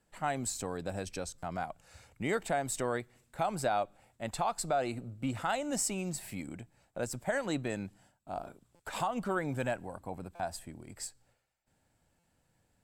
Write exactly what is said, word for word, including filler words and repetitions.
Times story that has just come out. New York Times story comes out and talks about a behind-the-scenes feud that has apparently been uh, conquering the network over the past few weeks.